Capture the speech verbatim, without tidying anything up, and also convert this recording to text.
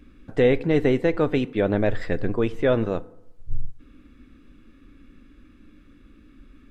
Deg neu ddeuddeg o feibion a merched yn gweithio ynddo.